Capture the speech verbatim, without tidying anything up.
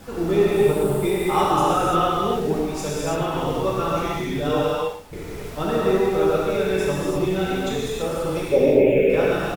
ઉમેરી હતું કે આ વિસ્તારમાં મોટી સંખ્યામાં મહત્વાકાંક્ષી જિલ્લાઓ અને તેઓ પ્રગતિ અને સમૃદ્ધિના ઈચ્છિત સ્તર સુધી